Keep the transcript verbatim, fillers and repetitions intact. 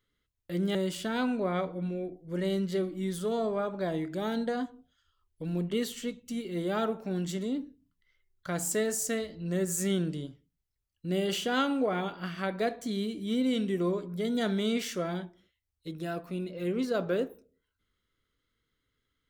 Enyeshangwa omu burengye izooba bwa Uganda omu disitulikiti eya Rukungiri, Kasese n'ezindi. Neshangwa ahagati y'eirindiro ry'enyamaishwa erya Queen Elizabeth.